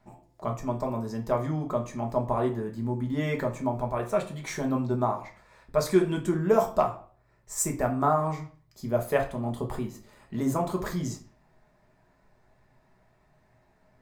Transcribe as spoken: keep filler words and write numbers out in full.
Quand tu m'entends dans des interviews, quand tu m'entends parler de, d'immobilier, quand tu m'entends parler de ça, je te dis que je suis un homme de marge. Parce que ne te leurre pas, c'est ta marge qui va faire ton entreprise. Les entreprises